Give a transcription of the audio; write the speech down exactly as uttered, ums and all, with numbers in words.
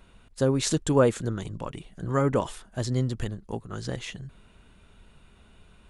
So we slipped away from the main body and rode off as an independent organisation.